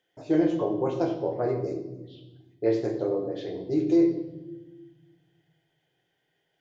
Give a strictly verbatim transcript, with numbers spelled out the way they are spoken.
Acciones compuestas por raíz de X, excepto donde se indique